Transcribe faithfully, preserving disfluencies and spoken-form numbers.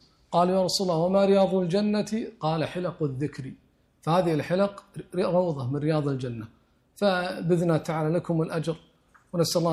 قالوا يا رسول الله وما رياض الجنة؟ قال حلق الذكر. فهذه الحلق روضة من رياض الجنة، فبإذن الله تعالى لكم الأجر، ونسأل الله